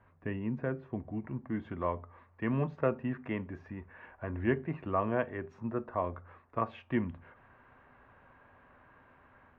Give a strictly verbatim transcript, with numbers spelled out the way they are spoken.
der jenseits von Gut und Böse lag. Demonstrativ gähnte sie. Ein wirklich langer, ätzender Tag. Das stimmt.